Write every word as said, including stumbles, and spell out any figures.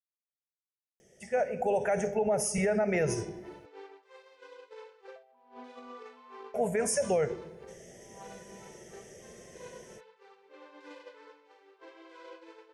E colocar a diplomacia na mesa. O vencedor.